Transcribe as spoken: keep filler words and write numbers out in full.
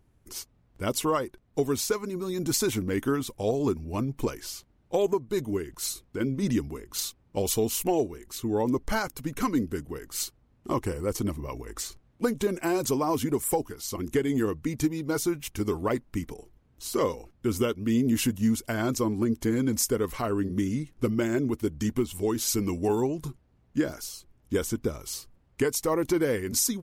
That's right. Over seventy million decision makers all in one place. All the big wigs, then medium wigs. Also small wigs who are on the path to becoming big wigs. Okay, that's enough about wigs. LinkedIn Ads allows you to focus on getting your B two B message to the right people. So, does that mean you should use ads on LinkedIn instead of hiring me, the man with the deepest voice in the world? Yes. Yes, it does. Get started today and see